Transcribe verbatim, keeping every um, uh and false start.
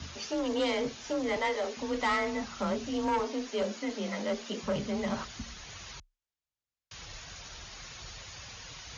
心里面心里的那种孤单和寂寞，就只有自己能够体会，真的。